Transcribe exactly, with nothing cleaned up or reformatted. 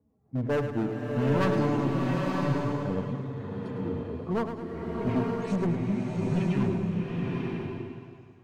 Il va de moins en moins. Comment?